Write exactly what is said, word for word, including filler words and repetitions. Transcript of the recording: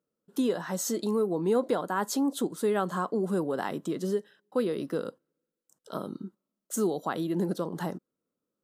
idea， 还是因为我没有表达清楚，所以让他误会我的 idea， 就是会有一个嗯自我怀疑的那个状态。